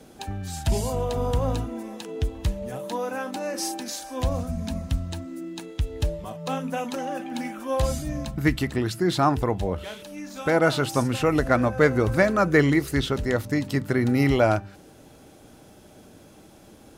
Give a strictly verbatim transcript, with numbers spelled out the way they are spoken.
Σκόνη, μια χώρα μες στη σκόνη, μα πάντα με πληγώνει. Δικυκλιστής άνθρωπος, πέρασε στο μισό λεκανοπέδιο, δεν αντελήφθης ότι αυτή η κιτρινίλα